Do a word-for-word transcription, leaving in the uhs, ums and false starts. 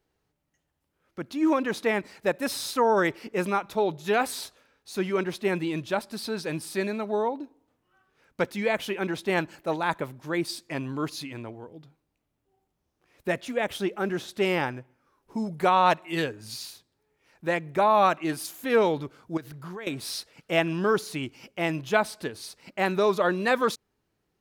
But do you understand that this story is not told just so you understand the injustices and sin in the world? But do you actually understand the lack of grace and mercy in the world? That you actually understand who God is. That God is filled with grace and mercy and justice. And those are never